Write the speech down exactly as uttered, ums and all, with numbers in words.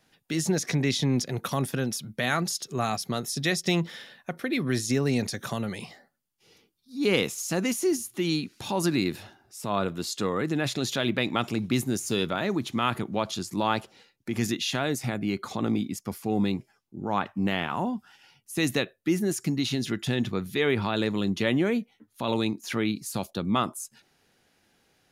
Business conditions and confidence bounced last month, suggesting a pretty resilient economy. Yes, so this is the positive side of the story. The National Australia Bank Monthly Business Survey, which market watchers like because it shows how the economy is performing right now, says that business conditions returned to a very high level in January following three softer months.